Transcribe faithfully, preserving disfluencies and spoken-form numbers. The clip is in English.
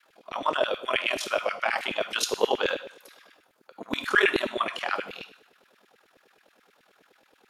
I want to want to answer that by backing up just a little bit. We created M one Academy.